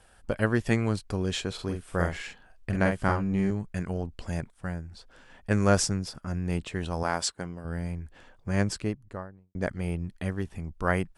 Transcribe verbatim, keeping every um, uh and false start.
But everything was deliciously fresh, and I found new and old plant friends, and lessons on nature's Alaska moraine, landscape gardening that made everything bright